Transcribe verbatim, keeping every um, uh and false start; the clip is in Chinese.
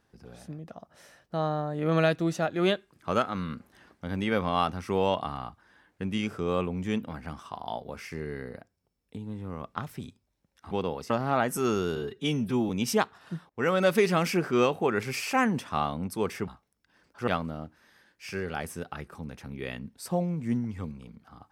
是的。那也我们来读一下留言。好的，嗯，我看第一位朋友啊，他说啊，任迪和龙君晚上好，我是应该就是阿飞。波多，他来自印度尼西亚，我认为呢非常适合或者是擅长做吃。他说这样呢是来自 icon 的成员송윤형님啊，